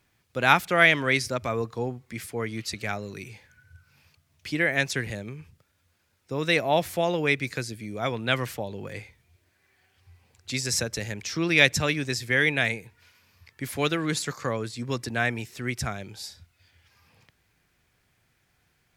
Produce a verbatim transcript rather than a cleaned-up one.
But after I am raised up, I will go before you to Galilee." Peter answered him, "Though they all fall away because of you, I will never fall away." Jesus said to him, "Truly I tell you, this very night, before the rooster crows, you will deny me three times."